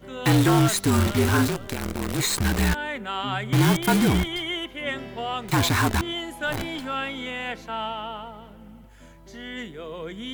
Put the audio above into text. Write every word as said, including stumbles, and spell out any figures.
En lång stund blev han liggande och lyssnade. Men allt var lugnt. Kanske hade han